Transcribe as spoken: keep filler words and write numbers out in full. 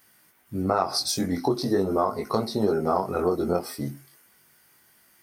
Mars subit quotidiennement et continuellement la loi de Murphy.